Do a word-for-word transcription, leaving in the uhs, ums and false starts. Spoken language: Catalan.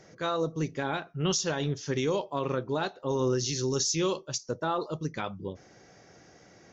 cal aplicar no serà inferior al reglat a la legislació estatal aplicable.